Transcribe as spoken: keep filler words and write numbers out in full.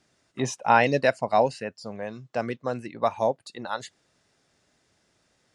ist eine der Voraussetzungen, damit man sie überhaupt in Anspruch